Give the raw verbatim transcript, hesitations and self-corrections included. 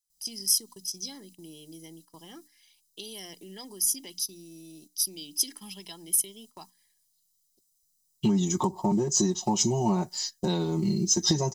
j'utilise aussi au quotidien avec mes, mes amis coréens. Et euh, une langue aussi bah, qui, qui m'est utile quand je regarde mes séries, quoi. Oui, je comprends bien. C'est franchement, euh, euh, c'est très intéressant